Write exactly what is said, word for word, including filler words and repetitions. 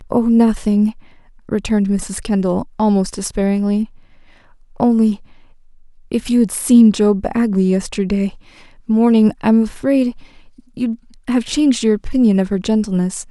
"Oh, nothing," returned Missus Kendall, almost despairingly. "Only, if you had seen Joe Bagley yesterday morning, I'm afraid you'd have changed your opinion of her gentleness.